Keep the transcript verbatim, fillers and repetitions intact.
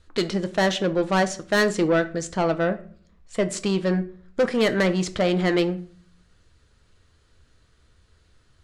"To the fashionable vice of fancy work, Miss Tulliver," said Stephen, looking at Maggie's plain hemming.